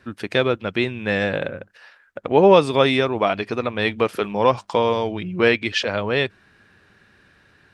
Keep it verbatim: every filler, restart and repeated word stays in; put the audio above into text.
في كبد ما بين آه، وهو صغير، وبعد كده لما يكبر في المراهقة ويواجه شهوات